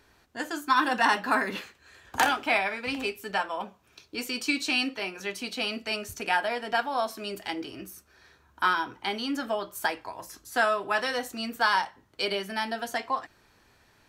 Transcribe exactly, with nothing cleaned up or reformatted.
This is not a bad card. I don't care. Everybody hates the devil. You see two chain things or two chain things together. The devil also means endings. Um, endings of old cycles. So whether this means that it is an end of a cycle,